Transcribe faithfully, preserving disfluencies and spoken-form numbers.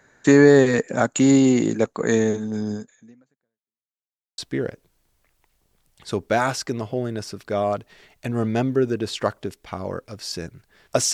Sí, ve, aquí la, el, Spirit. So bask in the holiness of God and remember the destructive power of sin. A